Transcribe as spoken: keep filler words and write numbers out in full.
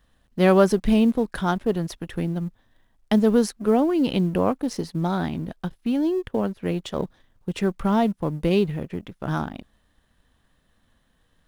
There was a painful confidence between them, and there was growing in Dorcas's mind a feeling towards Rachel which her pride forbade her to define.